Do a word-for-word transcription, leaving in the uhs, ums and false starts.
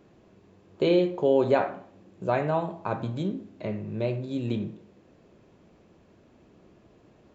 Tay Koh Yat Zainal Abidin and Maggie Lim